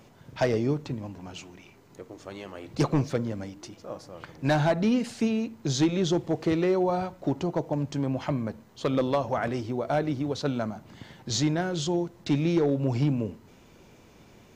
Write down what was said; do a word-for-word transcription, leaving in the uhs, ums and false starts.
haya yote ni mambo mazuri ya kumfanyia maiti, ya kumfanyia maiti. Sawa sawa. Na hadithi zilizopokelewa kutoka kwa Mtume Muhammad sallallahu alayhi wa alihi wasallama zinazotilia umuhimu